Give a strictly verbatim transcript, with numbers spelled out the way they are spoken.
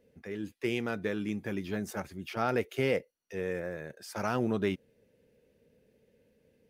il tema dell'intelligenza artificiale che eh, sarà uno dei